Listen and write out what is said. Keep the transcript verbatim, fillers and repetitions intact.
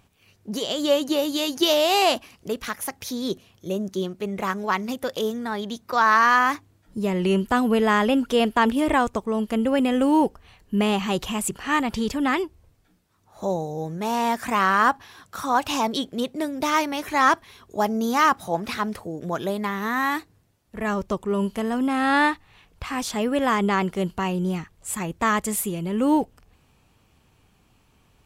เย่เย่เย่เย่เย่ได้พักสักทีเล่นเกมเป็นรางวัลให้ตัวเองหน่อยดีกว่าอย่าลืมตั้งเวลาเล่นเกมตามที่เราตกลงกันด้วยนะลูกแม่ให้แค่สิบห้านาทีเท่านั้นโหแม่ครับขอแถมอีกนิดนึงได้ไหมครับวันนี้ผมทำถูกหมดเลยนะเราตกลงกันแล้วนะถ้าใช้เวลานานเกินไปเนี่ยสายตาจะเสียนะลูก